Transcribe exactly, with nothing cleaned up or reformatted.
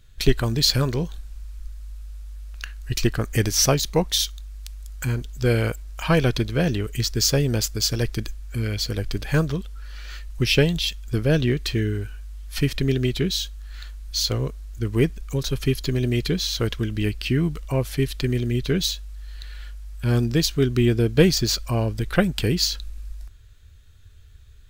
click on this handle, we click on Edit Size Box, and the highlighted value is the same as the selected uh, selected handle. We change the value to fifty millimeters, so the width also fifty millimeters, so it will be a cube of fifty millimeters, and this will be the basis of the crankcase.